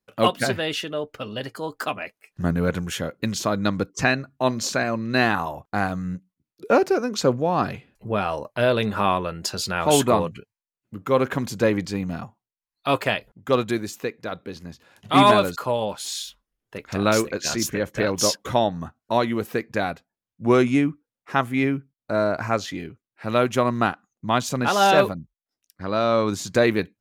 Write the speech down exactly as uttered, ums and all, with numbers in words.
Okay. Observational political comic. My new Edinburgh show. Inside Number ten on sale now. Um, I don't think so. Why? Well, Erling Haaland has now Hold scored. On. We've got to come to David's email. Okay. We've got to do this Thick Dad business. Email oh, of us. course. Thick dads, Hello thick at dads, c p f p l dot com. Are you a thick dad? Were you? Have you? Uh, has you? Hello, John and Matt. My son is Hello. seven. Hello, this is David.